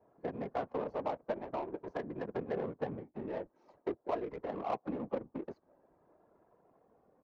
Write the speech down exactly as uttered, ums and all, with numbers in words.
करने का, थोड़ा सा बात करने का, उनके साथ डिनर पे मिलते हैं, मिलती है, एक क्वालिटी टाइम अपने ऊपर भी